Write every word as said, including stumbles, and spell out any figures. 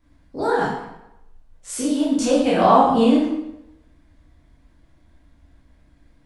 Look! See him take it all in?